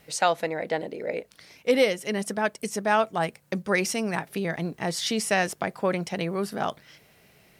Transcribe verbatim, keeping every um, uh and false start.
yourself and your identity, right? It is. And it's about, it's about like embracing that fear. And as she says, by quoting Teddy Roosevelt,